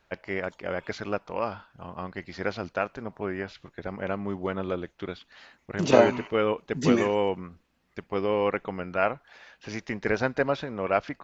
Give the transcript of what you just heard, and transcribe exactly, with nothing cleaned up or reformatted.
que, a que había que hacerla toda. A- Aunque quisieras saltarte, no podías porque eran, eran muy buenas las lecturas. Por ejemplo, yo te Ya, puedo, te dime. puedo, mm, te puedo recomendar, o sea, si te interesan temas etnográficos,